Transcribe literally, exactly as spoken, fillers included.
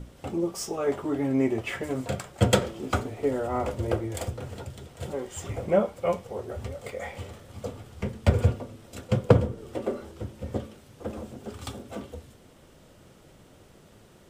Looks like we're going to need to trim just a hair off, maybe. Let me see. No, oh, we're going to be okay.